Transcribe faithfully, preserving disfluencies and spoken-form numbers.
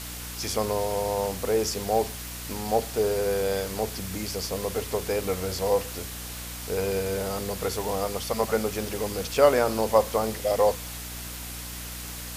si sono presi mol, molte, molti business, hanno aperto hotel e resort, eh, hanno preso, hanno- stanno aprendo centri commerciali e hanno fatto anche la rotta.